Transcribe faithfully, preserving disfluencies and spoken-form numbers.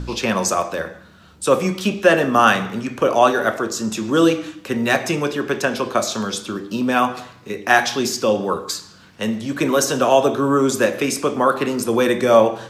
channels out there. So if you keep that in mind and you put all your efforts into really connecting with your potential customers through email, it actually still works. And you can listen to all the gurus that Facebook marketing is the way to go.